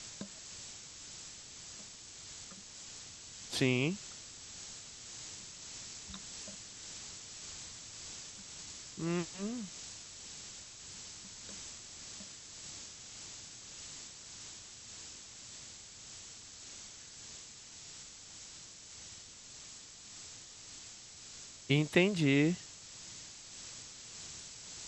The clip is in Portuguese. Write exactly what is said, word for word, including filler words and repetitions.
Sim. Uhum. Entendi.